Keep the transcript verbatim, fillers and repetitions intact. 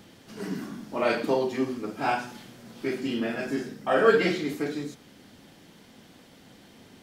What I told you in the past fifteen minutes is our irrigation efficiency